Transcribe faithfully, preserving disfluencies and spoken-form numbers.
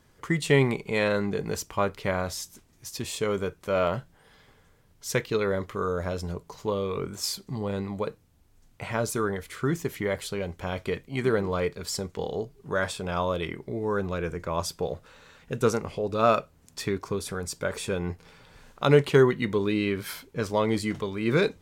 preaching and in this podcast is to show that the secular emperor has no clothes, when what has the ring of truth, if you actually unpack it, either in light of simple rationality or in light of the gospel, it doesn't hold up to closer inspection. I don't care what you believe, as long as you believe it,